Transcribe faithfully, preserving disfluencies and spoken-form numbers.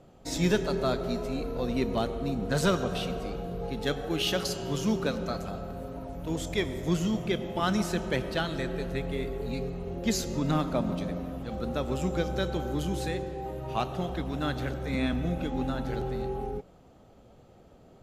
सीरत अता की थी और ये बातनी नज़र बख्शी थी कि जब कोई शख्स वुज़ू करता था तो उसके वुज़ू के पानी से पहचान लेते थे कि ये किस गुनाह का मुजरिम है। जब बंदा वुज़ू करता है तो वुज़ू से हाथों के गुनाह झड़ते हैं, मुंह के गुनाह झड़ते हैं।